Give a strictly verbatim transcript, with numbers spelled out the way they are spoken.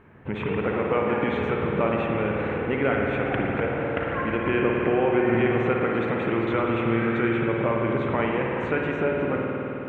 Myślę, bo tak naprawdę pierwszy set oddaliśmy nie grając w siatkówkę i dopiero w połowie drugiego seta gdzieś tam się rozgrzaliśmy i zaczęliśmy naprawdę grać fajnie. Trzeci set to tak